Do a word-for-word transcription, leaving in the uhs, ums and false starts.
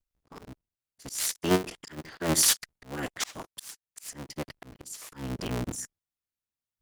to speak and host workshops centered on his findings.